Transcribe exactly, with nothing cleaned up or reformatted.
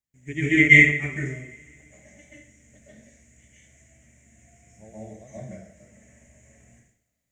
video game hunter.